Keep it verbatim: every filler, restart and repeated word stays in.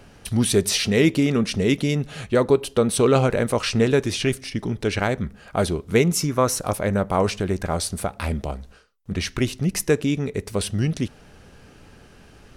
es muss jetzt schnell gehen und schnell gehen, ja Gott, dann soll er halt einfach schneller das Schriftstück unterschreiben. Also wenn Sie was auf einer Baustelle draußen vereinbaren und es spricht nichts dagegen, etwas mündlich